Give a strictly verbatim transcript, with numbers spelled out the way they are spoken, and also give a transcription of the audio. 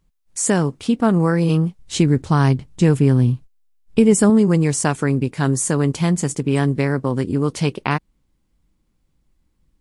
So, keep on worrying, she replied, jovially. It is only when your suffering becomes so intense as to be unbearable that you will take action.